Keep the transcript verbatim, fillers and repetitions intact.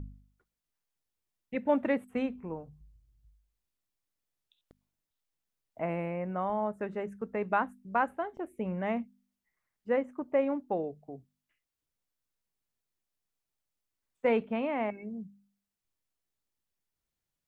Tipo um triciclo. É, nossa, eu já escutei bas- bastante assim, né? Já escutei um pouco. Sei quem é.